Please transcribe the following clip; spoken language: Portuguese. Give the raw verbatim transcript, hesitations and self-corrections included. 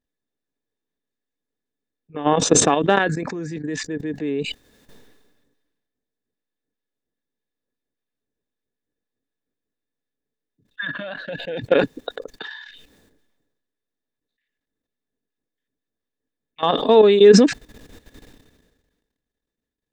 Nossa, saudades, inclusive, desse B B B. Oh, e eles não